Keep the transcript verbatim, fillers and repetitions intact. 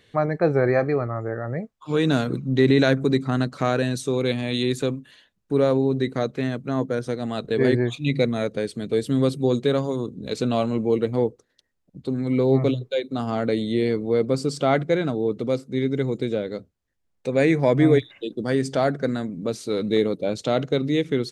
कमाने का जरिया भी बना देगा, नहीं? वही ना, डेली लाइफ को दिखाना, खा रहे हैं सो रहे हैं यही सब पूरा वो दिखाते हैं अपना, और पैसा कमाते हैं जी भाई। जी। कुछ नहीं करना रहता है इसमें, तो इसमें बस बोलते रहो ऐसे नॉर्मल बोल रहे हो, तुम लोगों को हम्म लगता है इतना हार्ड है ये है, वो है। बस स्टार्ट करे ना वो, तो बस धीरे धीरे होते जाएगा। तो भाई हॉबी हम्म। वही है कि भाई स्टार्ट करना बस देर होता है, स्टार्ट कर दिए फिर